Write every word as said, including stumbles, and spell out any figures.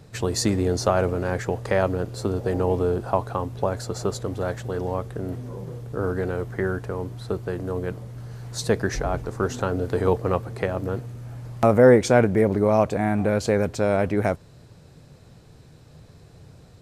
Actually see the inside of an actual cabinet so that they know the, how complex the systems actually look and are going to appear to them, so that they don't get sticker shock the first time that they open up a cabinet. I'm very excited to be able to go out and uh, say that uh, I do have